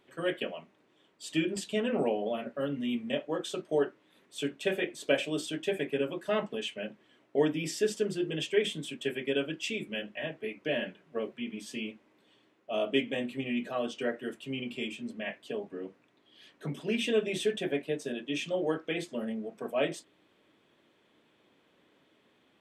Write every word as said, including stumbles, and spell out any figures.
curriculum. Students can enroll and earn the Network Support Certificate, Specialist Certificate of Accomplishment or the Systems Administration Certificate of Achievement at Big Bend, wrote B B C uh, Big Bend Community College Director of Communications Matt Kilbrew. Completion of these certificates and additional work-based learning will provide